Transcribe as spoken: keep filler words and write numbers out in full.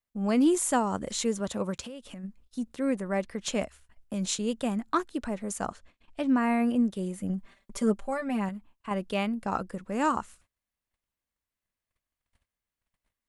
When he saw that she was about to overtake him, he threw the red kerchief, and she again occupied herself, admiring and gazing, till the poor man had again got a good way off.